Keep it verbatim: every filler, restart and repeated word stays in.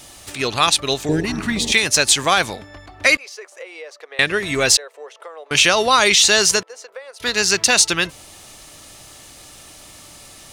Field Hospital for an increased chance at survival. eighty-sixth A E S Commander, U S Air Force Colonel Michelle Weish says that this advancement is a testament